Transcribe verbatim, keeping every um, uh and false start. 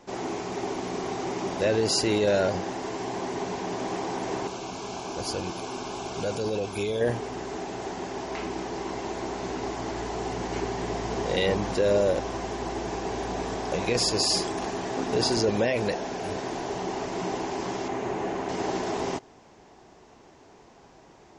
That is the, uh, that's a, another little gear. And, uh, I guess this, this is a magnet.